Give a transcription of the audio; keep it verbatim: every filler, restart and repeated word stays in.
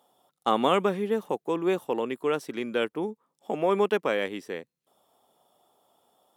আমাৰ বাহিৰে সকলোৱে সলনি কৰা চিলিণ্ডাৰটো সময়মতে পাই আহিছে।